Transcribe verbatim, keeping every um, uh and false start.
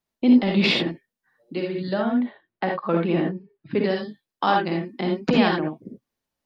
In addition, David learned accordion, fiddle, organ, and piano.